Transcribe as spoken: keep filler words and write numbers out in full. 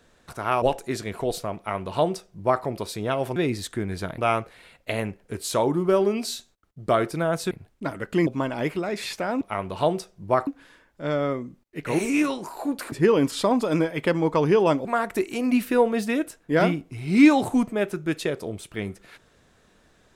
te halen. Wat is er in godsnaam aan de hand? Waar komt dat signaal van wezens kunnen zijn vandaan? En het zouden wel eens buitenaardse... Nou, dat klinkt op mijn eigen lijstje staan. Aan de hand. Waar... Uh, ik hoop... Heel goed. Heel interessant. En uh, ik heb hem ook al heel lang... Opmaakte indie film is dit. Ja? Die heel goed met het budget omspringt.